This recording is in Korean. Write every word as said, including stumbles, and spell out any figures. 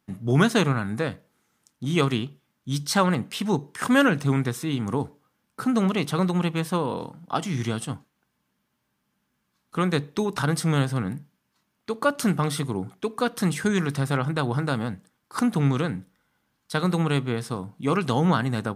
몸에서 일어나는데 이 열이 이 차원인 피부 표면을 데우는 데 쓰이므로 큰 동물이 작은 동물에 비해서 아주 유리하죠. 그런데 또 다른 측면에서는 똑같은 방식으로 똑같은 효율로 대사를 한다고 한다면 큰 동물은 작은 동물에 비해서 열을 너무 많이 내다